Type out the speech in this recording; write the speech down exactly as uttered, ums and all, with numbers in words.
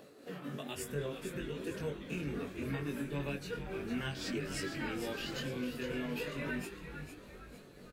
A stereotypy dotyczą innych i mamy budować nasz język miłości, miłosierności.